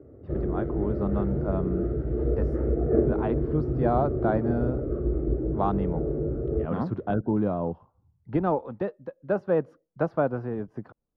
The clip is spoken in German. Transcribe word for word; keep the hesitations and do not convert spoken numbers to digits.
nicht mit dem Alkohol, sondern ähm, es beeinflusst ja deine Wahrnehmung. Ja, aber ja? Das tut Alkohol ja auch. Genau, und de, de, das wäre jetzt, das war das jetzt